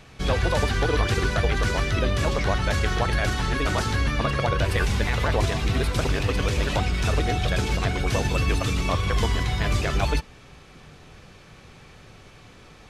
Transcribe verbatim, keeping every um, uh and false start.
So we'll talk, we'll go over the cycle based on the because it helps us watch that if the block is bad, anything unless, unless it's a block that is there, then add a fractal object, we do this special pin, place it with a major punch. Now the place pin, just add it to the high point as well, so let's do something of their broken pin, and yeah, now place